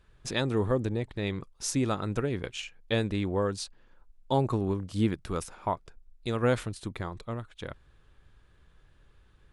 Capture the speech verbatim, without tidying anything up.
Andrew heard the nickname Sila Andreevich and the words, "Uncle will give it to us hot," in reference to Count Arakchev.